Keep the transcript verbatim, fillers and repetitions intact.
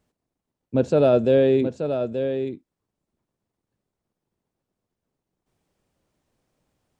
Marcella, they, Marcella, they.